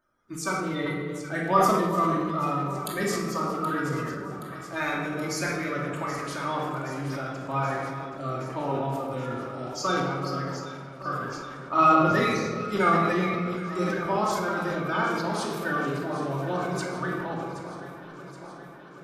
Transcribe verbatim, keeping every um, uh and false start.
in seventy-eight, I bought something from, um, I made some songs for Crazy, and they sent me like a twenty percent off, and I used that to buy uh, the call off of their uh, site. I was like, perfect. Uh, but they, you know, they, the cost and everything of that is also fairly affordable. Well, it's a great